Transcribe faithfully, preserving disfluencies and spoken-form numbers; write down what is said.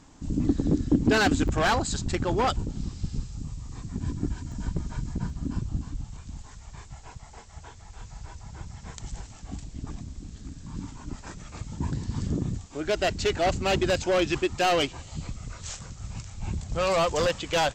Don't have a paralysis tick or what? We got that tick off, maybe that's why he's a bit doughy. Alright, we'll let you go.